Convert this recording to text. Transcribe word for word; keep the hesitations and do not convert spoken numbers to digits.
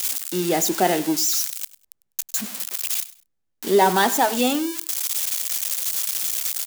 y azúcar al gusto. La masa bien